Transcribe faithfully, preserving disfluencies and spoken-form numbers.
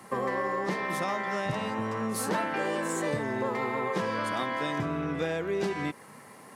Something simple, something very neat.